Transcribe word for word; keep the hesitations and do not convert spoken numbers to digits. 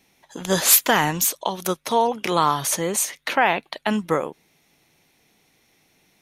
The stems of the tall glasses cracked and broke.